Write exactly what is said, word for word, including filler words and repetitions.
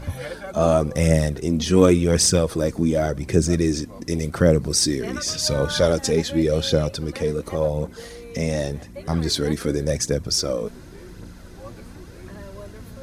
um, and enjoy yourself like we are, because it is an incredible series. So shout out to H B O, shout out to Michaela Coel, and I'm just ready for the next episode.